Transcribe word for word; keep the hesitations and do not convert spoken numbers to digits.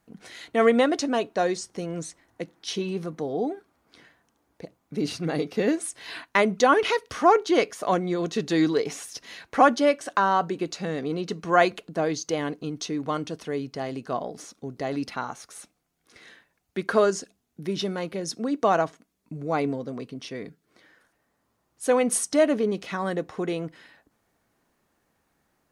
Now, remember to make those things achievable, vision makers, and don't have projects on your to-do list. Projects are bigger term. You need to break those down into one to three daily goals or daily tasks. Because vision makers, we bite off way more than we can chew. So instead of in your calendar putting